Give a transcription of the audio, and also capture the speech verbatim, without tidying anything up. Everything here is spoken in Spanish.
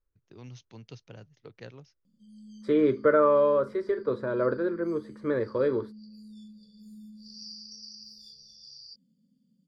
unos puntos para desbloquearlos. Sí, pero sí es cierto, o sea, la verdad el Rainbow Six me dejó de gustar.